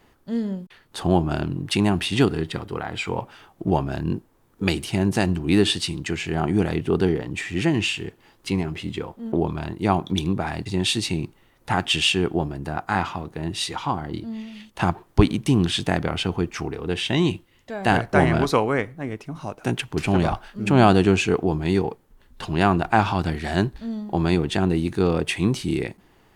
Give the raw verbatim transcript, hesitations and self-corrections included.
嗯，从我们精酿啤酒的角度来说，我们每天在努力的事情就是让越来越多的人去认识精酿啤酒、嗯、我们要明白这件事情它只是我们的爱好跟喜好而已、嗯、它不一定是代表社会主流的身影，对，但但也无所谓，那也挺好的，但这不重要、嗯、重要的就是我们有同样的爱好的人、嗯、我们有这样的一个群体，